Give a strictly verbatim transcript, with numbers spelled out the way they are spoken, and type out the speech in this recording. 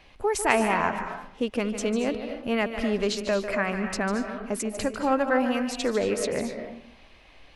"Of course I have," he continued, in a peevish though kind tone, as he took hold of her hands to raise her.